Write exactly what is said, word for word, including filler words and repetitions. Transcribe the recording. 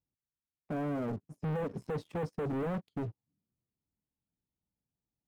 Ah, você você assistiu a série Loki?